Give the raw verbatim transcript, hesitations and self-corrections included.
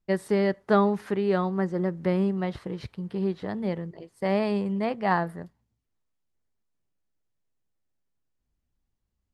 Ia ser tão frião, mas ele é bem mais fresquinho que Rio de Janeiro, né? Isso é inegável.